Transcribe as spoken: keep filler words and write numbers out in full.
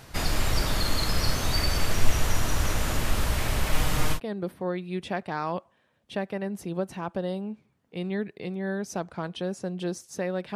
In before you check out, check in and see what's happening in your in your subconscious, and just say like,